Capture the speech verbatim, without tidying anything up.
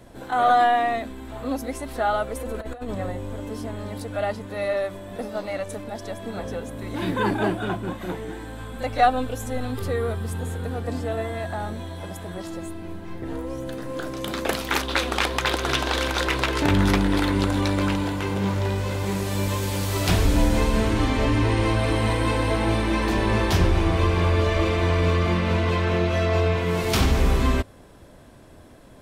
Ale moc bych si přála, abyste to takhle měli, protože mně připadá, že to je bezvadný recept na šťastný manželství. Tak já vám prostě jenom přeju, abyste se toho drželi a abyste byli šťastní.